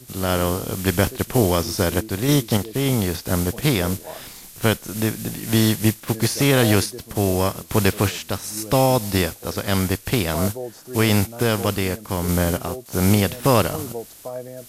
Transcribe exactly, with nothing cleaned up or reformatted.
lära bli bättre på, alltså så här, retoriken kring just M V P. För att det, vi, vi fokuserar just på, på det första stadiet, alltså M V P, och inte vad det kommer att medföra.